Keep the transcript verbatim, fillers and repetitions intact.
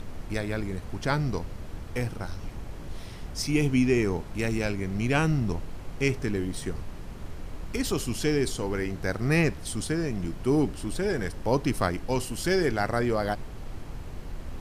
y hay alguien escuchando, es radio. Si es video y hay alguien mirando, es televisión. Eso sucede sobre internet, sucede en YouTube, sucede en Spotify o sucede en la radio